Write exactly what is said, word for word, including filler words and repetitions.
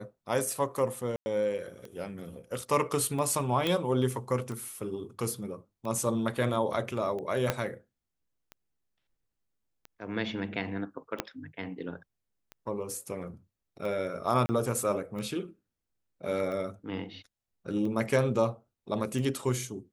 عايز تفكر في، يعني اختار قسم مثلا معين وقول لي فكرت في القسم ده، مثلا مكان او اكله او اي حاجه. طب ماشي، مكان. انا فكرت في مكان دلوقتي. خلاص تمام. آه انا دلوقتي اسالك، ماشي. آه ماشي. المكان ده لما تيجي تخشه